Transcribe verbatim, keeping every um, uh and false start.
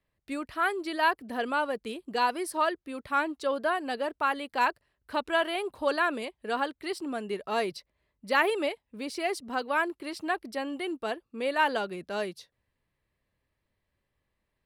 प्युठान जिलाक धर्मावती गाविस हॉल प्युठान चौदह नगरपालिकाक खप्ररेङखोलामे रहल कृष्ण मन्दिर अछि, जाहिमे विशेष भगवान कृष्णक जन्मदिन पर मेला लगैत अछि।